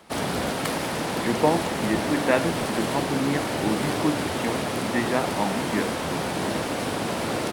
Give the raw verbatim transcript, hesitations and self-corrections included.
Je pense qu'il est souhaitable de s'en tenir aux dispositions déjà en vigueur.